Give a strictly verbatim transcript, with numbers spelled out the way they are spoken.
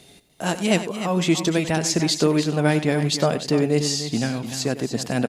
Uh, yeah, I was used to read out silly stories on the radio and we started doing this. You know, obviously I did my stand-up